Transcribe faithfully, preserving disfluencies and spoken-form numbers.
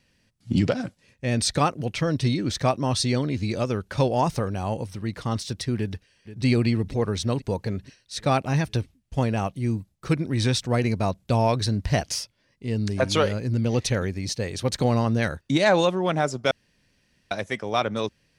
You bet. And Scott, we'll turn to you. Scott Maucione, the other co-author now of the reconstituted D O D Reporter's Notebook. And Scott, I have to point out, you couldn't resist writing about dogs and pets in the That's right. uh, in the military these days. What's going on there? Yeah, well, everyone has a better. I think a lot of military